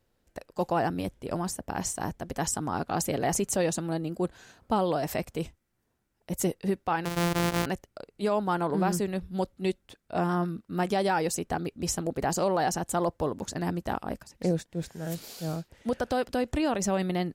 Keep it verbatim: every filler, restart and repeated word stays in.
koko ajan miettii omassa päässä, että pitäisi samaan aikaan siellä. Ja sitten se on jo semmoinen niin kuin palloefekti, että se hyppää aina, että joo, mä oon ollut mm. väsynyt, mutta nyt ähm, mä jajaan jo sitä, missä mun pitäisi olla, ja sä et saa loppujen lopuksi enää mitään aikaiseksi. Just, just näin, joo. Mutta toi, toi priorisoiminen